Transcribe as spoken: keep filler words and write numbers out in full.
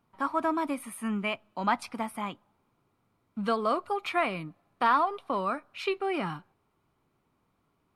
中ほどまで進んでお待ちください。The local train bound for Shibuya.